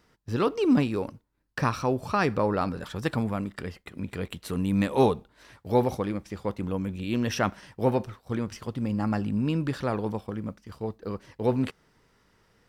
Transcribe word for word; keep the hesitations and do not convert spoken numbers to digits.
זה לא דמיון. ככה הוא חי בעולם הזה. עכשיו, זה כמובן מקרה, מקרה קיצוני מאוד. רוב החולים הפסיכוטיים לא מגיעים לשם. רוב החולים הפסיכוטיים אינם אלימים בכלל. רוב החולים הפסיכוטיים, רוב